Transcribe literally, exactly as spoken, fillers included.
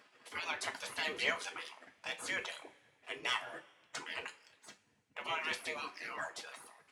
Father took the same view of the matter that you do, and never to analyze, devoted a single hour to the